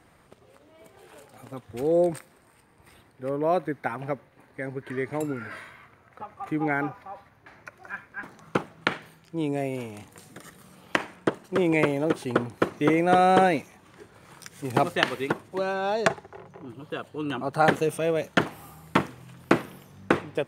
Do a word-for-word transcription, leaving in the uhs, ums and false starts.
ครับผมเดี๋ยวรอติดตามครับแกงผักขี้เหล็กเข้ามือทีมงานนี่ไงนี่ไงน้องชิงจริงน้อยนี่ครับแซ่บจริงว้ายแซ่บพวกยำเอาทานใส่ไฟไว้จะ